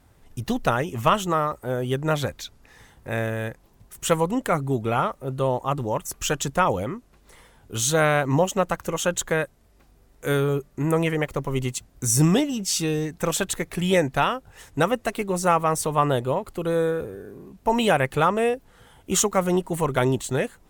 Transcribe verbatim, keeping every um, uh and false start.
I tutaj ważna jedna rzecz. W przewodnikach Google'a do AdWords przeczytałem, że można tak troszeczkę, no nie wiem jak to powiedzieć, zmylić troszeczkę klienta, nawet takiego zaawansowanego, który pomija reklamy i szuka wyników organicznych,